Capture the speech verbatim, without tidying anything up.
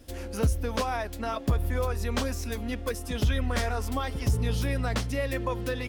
Застывает на апофеозе мысли в непостижимые размахи снежинок, где-либо вдалеке